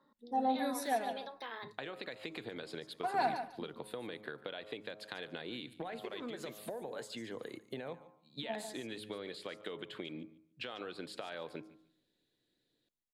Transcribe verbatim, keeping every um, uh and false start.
ไม่เอาค่ะไม่ต้องการ I don't think I think of him as an explicitly political filmmaker, but I think that's kind of naive. Well, I think of him as a formalist usually, you know? Yes, in his willingness to like go between genres and styles and